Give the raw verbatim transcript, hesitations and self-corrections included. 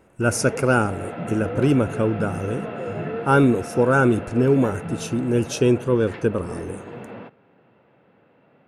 La sacrale e la prima caudale hanno forami pneumatici nel centro vertebrale.